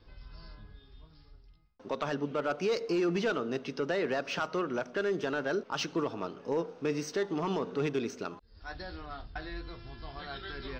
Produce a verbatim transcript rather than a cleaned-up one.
গতকাল বুধবার রাতে এই অভিযানের নেতৃত্ব দেয় RAB সাতর lieutenant general Ashikur Rahman ও ম্যাজিস্ট্রেট মোহাম্মদ তহিদুল ইসলাম।